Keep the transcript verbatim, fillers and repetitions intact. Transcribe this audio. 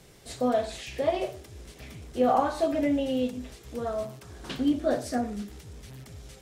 Score it straight. You're also gonna need, well, we put some